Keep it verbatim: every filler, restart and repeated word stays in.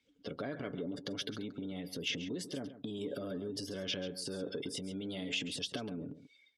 Другая проблема в том, что грипп меняется очень быстро, и э, люди заражаются этими меняющимися штаммами.